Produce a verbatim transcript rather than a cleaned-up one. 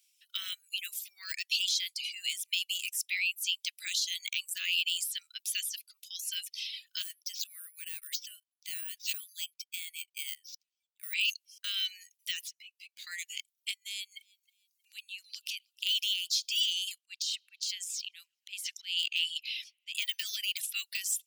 um, you know, for a patient who is maybe experiencing depression, anxiety, some obsessive compulsive uh, disorder, whatever. So that's how linked in it is. All right. Um, that's a big, big part of it. And then when you look at A D H D, which which is, you know, basically a the inability to focus,